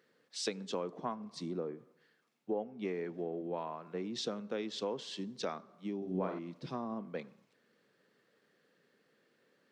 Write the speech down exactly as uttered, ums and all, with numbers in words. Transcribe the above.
盛在筐子裏，往耶和華你上帝所選擇要為他名